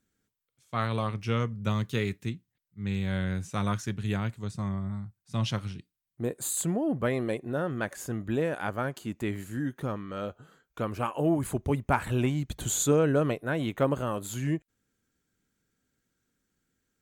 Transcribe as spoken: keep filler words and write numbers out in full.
faire leur job d'enquêter. Mais euh, ça a l'air que c'est Brière qui va s'en, s'en charger. Mais c'est-tu moi ou bien maintenant, Maxime Blais, avant qu'il était vu comme, euh, comme genre « Oh, il faut pas y parler » puis tout ça, là, maintenant, il est comme rendu...